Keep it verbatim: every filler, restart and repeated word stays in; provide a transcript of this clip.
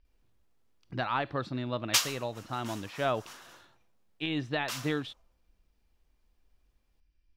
that I personally love, and I say it all the time on the show, is that there's